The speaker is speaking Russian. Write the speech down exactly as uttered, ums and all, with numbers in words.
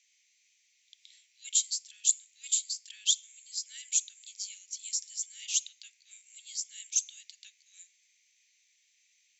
Очень страшно, очень страшно. Мы не знаем, что мне делать. Если знаешь, что такое, мы не знаем, что это такое.